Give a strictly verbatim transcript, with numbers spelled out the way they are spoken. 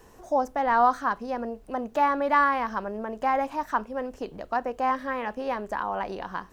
โพสต์ไปแล้วอะค่ะพี่แยมมันมันแก้ไม่ได้อะค่ะมันมันแก้ได้แค่คำที่มันผิดเดี๋ยวก็ไปแก้ให้แล้วพี่แยมจะเอาอะไรอีกอะค่ะ